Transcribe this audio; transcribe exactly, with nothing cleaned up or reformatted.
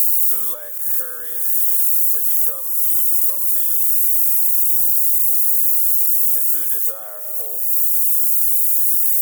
who lack courage which comes from thee, and who desire hope